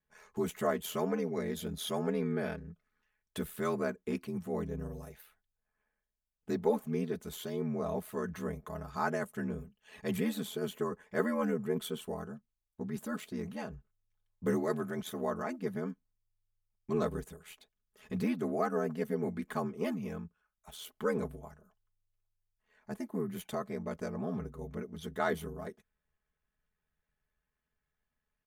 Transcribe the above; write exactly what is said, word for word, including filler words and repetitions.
who has tried so many ways and so many men to fill that aching void in her life. They both meet at the same well for a drink on a hot afternoon, and Jesus says to her, "Everyone who drinks this water will be thirsty again, but whoever drinks the water I give him will never thirst. Indeed, the water I give him will become in him a spring of water." I think we were just talking about that a moment ago, but it was a geyser, right?